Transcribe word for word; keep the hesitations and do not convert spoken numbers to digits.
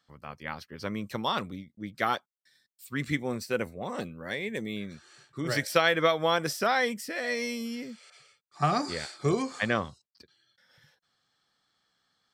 without the Oscars. I mean, come on, we we got three people instead of one, right? I mean, who's right. excited about Wanda Sykes? Hey, huh? Yeah, who? I know.